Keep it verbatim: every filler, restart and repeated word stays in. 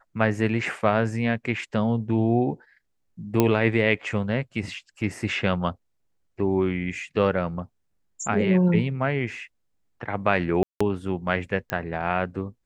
mas eles fazem a questão do, do live action, né? Que, s- que se chama dos dorama. Aí é Sim. bem mais trabalhoso, mais detalhado.